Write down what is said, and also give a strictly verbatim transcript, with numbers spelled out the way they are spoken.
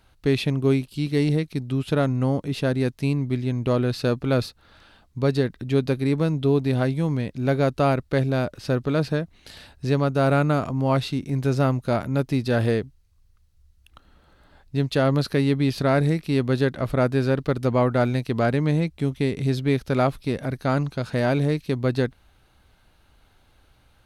पेशन गोई की गई है कि दूसरा नौ इशारिया तीन बिलियन डॉलर सरप्लस बजट, जो तकरीबन दो दिहाइयों में लगातार पहला सरप्लस है, ज़िम्मेदाराना मुआशी इंतज़ाम का नतीजा है। जिम चार्मर्स का ये भी इसरार है कि यह बजट अफराद ज़र पर दबाव डालने के बारे में है, क्योंकि हिज़्ब इख्तिलाफ के अरकान का ख्याल है कि बजट